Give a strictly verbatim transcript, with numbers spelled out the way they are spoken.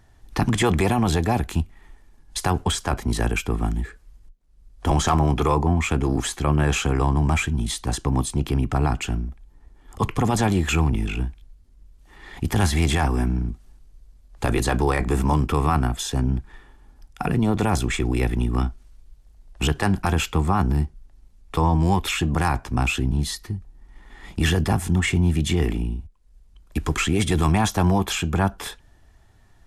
Tam, gdzie odbierano zegarki, stał ostatni z aresztowanych. Tą samą drogą szedł w stronę eszelonu maszynista z pomocnikiem i palaczem. Odprowadzali ich żołnierze. I teraz wiedziałem, ta wiedza była jakby wmontowana w sen, ale nie od razu się ujawniła, że ten aresztowany to młodszy brat maszynisty i że dawno się nie widzieli. I po przyjeździe do miasta młodszy brat